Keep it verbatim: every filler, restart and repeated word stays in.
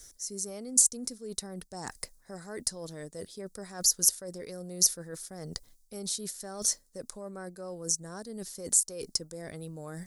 Suzanne instinctively turned back. Her heart told her that here perhaps was further ill news for her friend, and she felt that poor Margot was not in a fit state to bear any more.